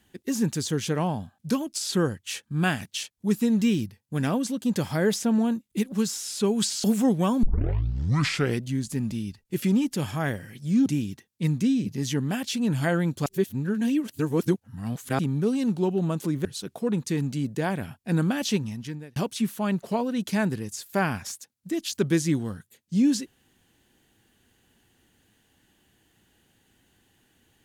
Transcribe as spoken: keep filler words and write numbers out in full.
It isn't a search at all. Don't search, match with Indeed. When I was looking to hire someone, it was so, so overwhelming. Wish I had used Indeed. If you need to hire, you Indeed. Indeed is your matching and hiring platform. fifty million global monthly visitors, according to Indeed data, and a matching engine that helps you find quality candidates fast. Ditch the busy work. Use it.